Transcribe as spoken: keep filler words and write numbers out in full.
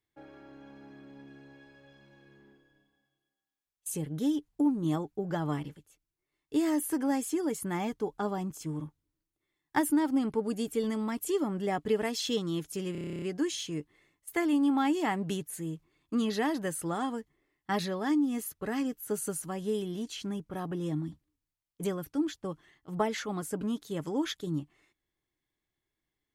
Сергей умел уговаривать. Я согласилась на эту авантюру. Основным побудительным мотивом для превращения в телеведущую стали не мои амбиции, не жажда славы, а желание справиться со своей личной проблемой. Дело в том, что в большом особняке в Ложкине